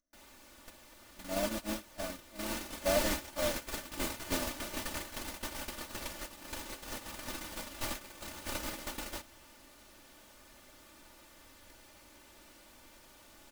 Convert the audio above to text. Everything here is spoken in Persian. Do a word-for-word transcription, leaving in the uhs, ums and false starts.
نام این کمپین در کار دکتر.